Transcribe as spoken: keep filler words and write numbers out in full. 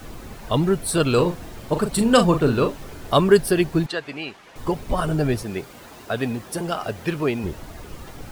అమృత్సర్లో ఒక చిన్న హోటల్లో అమృత్సరీ కుల్చా తిని గొప్ప ఆనందం వేసింది. అది నిజంగా అదిరిపోయింది.